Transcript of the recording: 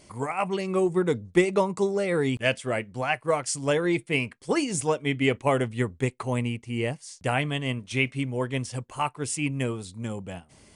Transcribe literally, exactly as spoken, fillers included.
groveling over to Big Uncle Larry. That's right, BlackRock's Larry Fink. Please let me be a part of your Bitcoin E T Fs. Diamond and J P Morgan's hypocrisy knows no bounds.